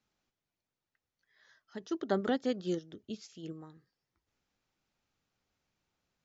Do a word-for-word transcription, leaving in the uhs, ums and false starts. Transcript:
хочу подобрать одежду из фильма